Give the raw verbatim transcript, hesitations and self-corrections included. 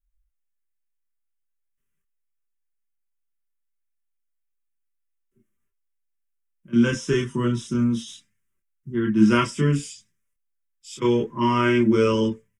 And let's say, for instance, here disasters. So I will